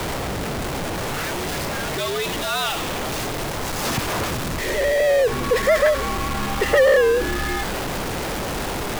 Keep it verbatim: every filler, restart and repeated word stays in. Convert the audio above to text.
Going up.